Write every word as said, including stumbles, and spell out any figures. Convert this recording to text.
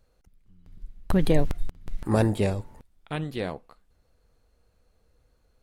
Котел. Мандяк. Андяк.